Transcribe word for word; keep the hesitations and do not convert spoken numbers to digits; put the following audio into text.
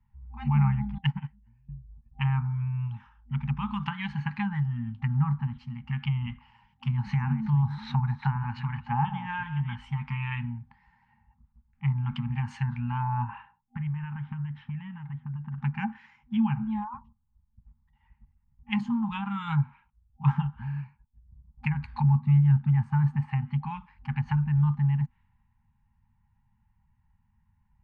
Bueno, lo que, um, lo que te puedo contar yo es acerca del, del norte de Chile. Creo que, que yo sé harto sobre esta, sobre esta área. Yo nací acá en, en lo que vendría a ser la primera región de Chile, la región de Tarapacá. Y bueno, yeah. es un lugar, creo que como tú ya, tú ya sabes, desértico, que a pesar de no tener